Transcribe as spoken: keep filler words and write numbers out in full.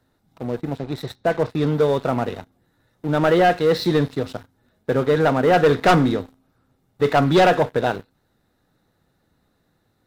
Como decimos aquí, se está cociendo otra marea. Una marea que es silenciosa, pero que es la marea del cambio, de cambiar a Cospedal.